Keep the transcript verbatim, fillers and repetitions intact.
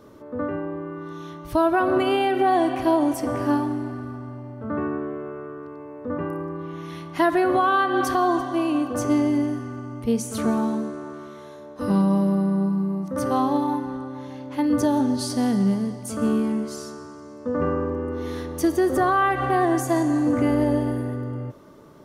for a miracle to come. Everyone told me to be strong. Hold on and don't shed the tears to the darkness and good.